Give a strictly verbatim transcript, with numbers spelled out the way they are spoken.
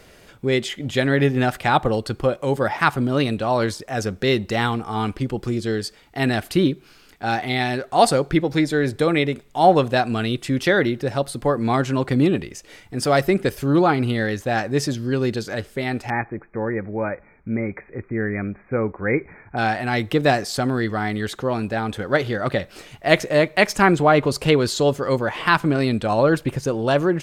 which generated enough capital to put over half a million dollars as a bid down on People Pleasers N F T. Uh, and also, People Pleaser is donating all of that money to charity to help support marginal communities. And so I think the through line here is that this is really just a fantastic story of what makes Ethereum so great. Uh, and I give that summary, Ryan, you're scrolling down to it right here. Okay. X, X, X times Y equals K was sold for over half a million dollars because it leveraged